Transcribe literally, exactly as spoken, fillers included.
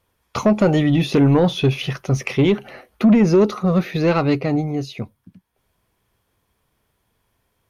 Trente individus seulement se firent inscrire, tous les autres refusèrent avec indignation.